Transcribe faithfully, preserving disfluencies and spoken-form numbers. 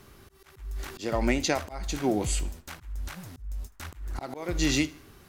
Geralmente é a parte do osso. Agora digite